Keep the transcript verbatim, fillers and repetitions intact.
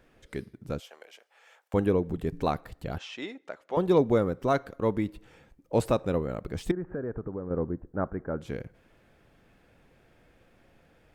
keď začneme, že v pondelok bude tlak ťažší, tak v pondelok budeme tlak robiť, ostatné robíme napríklad štyri série, toto budeme robiť napríklad, že